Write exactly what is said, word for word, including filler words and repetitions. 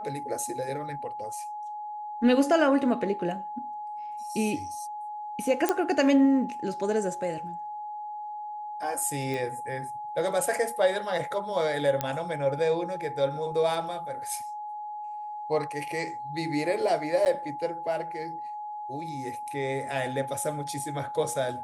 Películas sí le dieron la importancia. Me gustó la última película. Sí. Y, y si acaso creo que también los poderes de Spider-Man. Así es, es. Lo que pasa es que Spider-Man es como el hermano menor de uno que todo el mundo ama, pero sí, porque es que vivir en la vida de Peter Parker, uy, es que a él le pasan muchísimas cosas.